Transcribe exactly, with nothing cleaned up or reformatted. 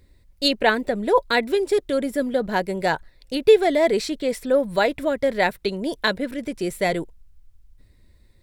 ఈ ప్రాంతంలో అడ్వెంచర్ టూరిజంలో భాగంగా ఇటీవల రిషికేశ్లో వైట్ వాటర్ రాఫ్టింగ్ని అభివృద్ధి చేశారు.